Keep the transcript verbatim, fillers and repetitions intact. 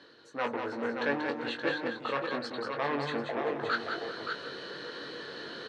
Znowu bez zmęczenia i śpiesznym krokiem skierowałem się ku opuszczeniu.